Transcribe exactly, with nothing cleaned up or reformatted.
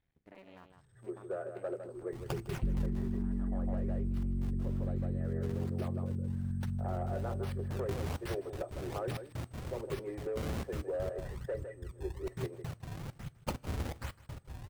which is a development of Green Street, which is located in Highgate, the consolidation area in North London. Uh, and that was for three enormous luxury homes. One was a new build, two were extensions to existing